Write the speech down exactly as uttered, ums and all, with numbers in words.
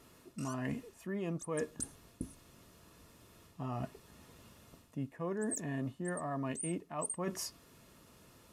my three input uh, decoder, and here are my eight outputs.